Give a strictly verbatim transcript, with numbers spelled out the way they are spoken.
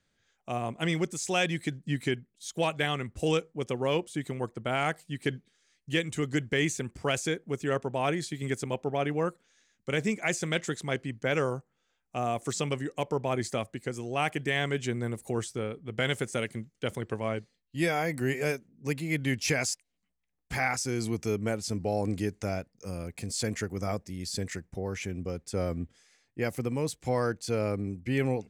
Um, I mean, with the sled, you could you could squat down and pull it with the rope so you can work the back. You could get into a good base and press it with your upper body so you can get some upper body work. But I think isometrics might be better uh, for some of your upper body stuff because of the lack of damage and then, of course, the the benefits that it can definitely provide. Yeah, I agree. Uh, like you could do chest passes with the medicine ball and get that uh, concentric without the eccentric portion. But um, yeah, for the most part, um, being able